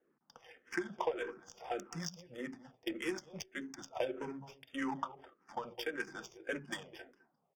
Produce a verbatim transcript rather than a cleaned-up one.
Phil Collins hat dieses Lied dem ersten Stück des Albums "Duke" von Genesis entlehnt.